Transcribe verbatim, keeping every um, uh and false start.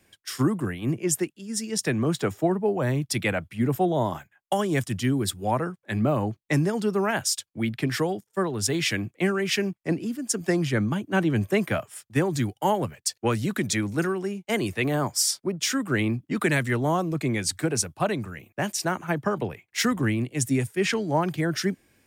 TruGreen is the easiest and most affordable way to get a beautiful lawn. All you have to do is water and mow, and they'll do the rest. Weed control, fertilization, aeration, and even some things you might not even think of. They'll do all of it, while you can do literally anything else. With TruGreen, you can have your lawn looking as good as a putting green. That's not hyperbole. TruGreen is the official lawn care treatment.